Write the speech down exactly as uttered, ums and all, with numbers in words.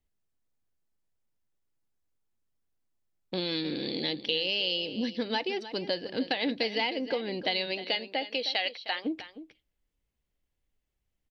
Mm, ok, bueno, varios puntos. Para empezar, un comentario. Me encanta que Shark Tank